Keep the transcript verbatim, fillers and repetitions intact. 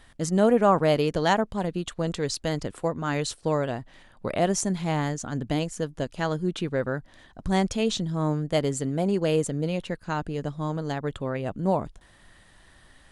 As noted already, the latter part of each winter is spent at Fort Myers, Florida, where Edison has, on the banks of the Chattahoochee River, a plantation home that is in many ways a miniature copy of the home and laboratory up north.